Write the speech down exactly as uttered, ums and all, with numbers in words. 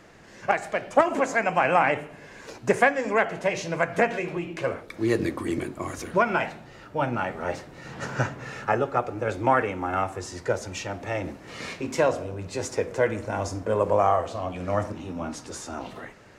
I spent twelve percent of my life defending the reputation of a deadly weed killer. We had an agreement, Arthur. One night. One night, right? I look up and there's Marty in my office. He's got some champagne. He tells me we just hit thirty thousand billable hours on you, North, and he wants to celebrate.